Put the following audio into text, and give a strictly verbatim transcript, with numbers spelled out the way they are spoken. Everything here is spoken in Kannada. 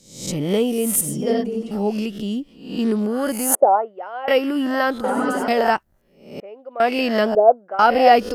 ಚೆನ್ನೈಲಿಂದ ಸೀದಾ ದಿಲ್ಲಿಗೆ ಹೋಗ್ಲಿಕ್ಕಿ ಇನ್ನು ಮೂರು ದಿವಸ ಯಾವ ರೈಲು ಇಲ್ಲ ಅಂತ ಹೇಳ್ದ. ಹೆಂಗ್ ಮಾಡ್ಲಿ ನಂಗ ಗಾಬರಿ ಆಯ್ತು.